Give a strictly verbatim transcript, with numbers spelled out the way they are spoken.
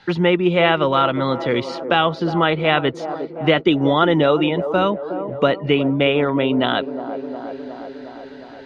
maybe have, a lot of military spouses might have. It's that they want to know the info, but they may or may not